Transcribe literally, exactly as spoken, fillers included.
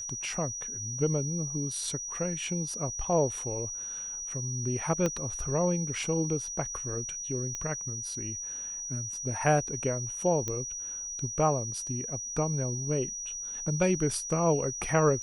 the trunk in women whose secretions are powerful from the habit of throwing the shoulders backward during pregnancy and the head again forward to balance the abdominal weight, and they bestow a character